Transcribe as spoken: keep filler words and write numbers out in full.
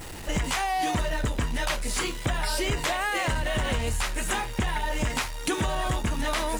Do whatever, whenever, cause she got she it. Got it. Cause I got it. Come on, come on.